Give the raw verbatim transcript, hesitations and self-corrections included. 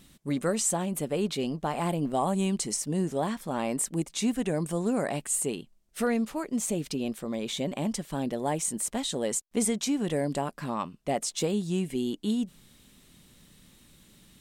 Reverse signs of aging by adding volume to smooth laugh lines with Juvederm Volure X C. For important safety information and to find a licensed specialist, visit juvederm dot com. That's J U V E